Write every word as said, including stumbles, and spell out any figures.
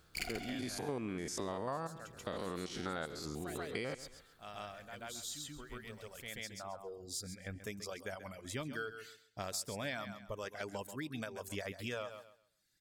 Исконные слова, которые начинаются с двух «с». Uh, and I was super into like fantasy novels and, and things like that when I was younger. Uh, still am, but like I loved reading. I loved the idea